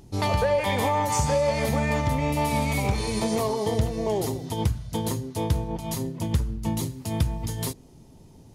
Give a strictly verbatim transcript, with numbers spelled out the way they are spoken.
My baby won't stay with me no more.